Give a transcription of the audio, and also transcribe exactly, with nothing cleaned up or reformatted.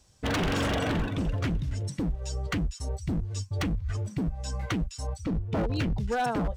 We grow